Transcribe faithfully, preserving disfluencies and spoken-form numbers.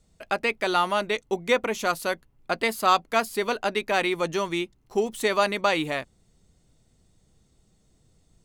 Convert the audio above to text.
ਅਤੇ ਕਲਾਵਾਂ ਦੇ ਉੱਘੇ ਪ੍ਰਸ਼ਾਸਕ ਅਤੇ ਸਾਬਕਾ ਸਿਵਲ ਅਧਿਕਾਰੀ ਵਜੋਂ ਵੀ ਖੂਬ ਸੇਵਾ ਨਿਭਾਈ ਹੈ।